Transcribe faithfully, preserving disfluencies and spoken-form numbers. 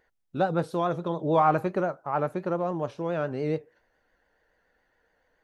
لا بس هو على فكره وعلى فكره على فكره بقى المشروع يعني ايه،